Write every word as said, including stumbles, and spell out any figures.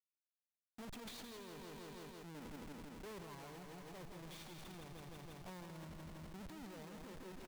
那就是嗯，未来在这个世界，嗯，一个人会非常